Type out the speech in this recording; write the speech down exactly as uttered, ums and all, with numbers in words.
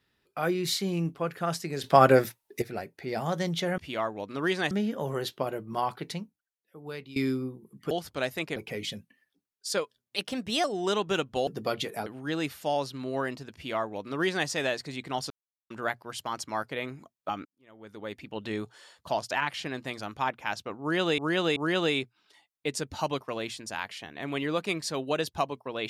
Are you seeing podcasting as part of, if you like, P R then, Jeremy? P R world. And the reason I... Me, or as part of marketing? Where do you put both, but I think it... So it can be a little bit of both. The budget out. It really falls more into the P R world. And the reason I say that is because you can also direct response marketing, um, you know, with the way people do calls to action and things on podcasts. But really, really, really, it's a public relations action. And when you're looking, so what is public relations?